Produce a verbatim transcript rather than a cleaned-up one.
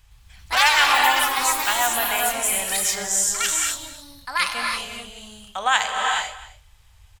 But I have my days. I have my days, and it's just it can be a lot.